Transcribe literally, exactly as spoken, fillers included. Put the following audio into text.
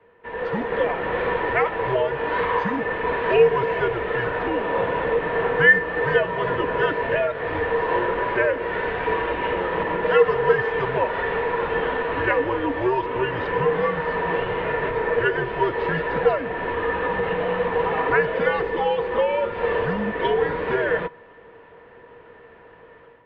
two down, count one, two, over center field two. Then we have one of the best athletes that never laced them up. We got one of the world's greatest swimmers. They're in for a treat tonight. Hey, Cast All Stars, you going there.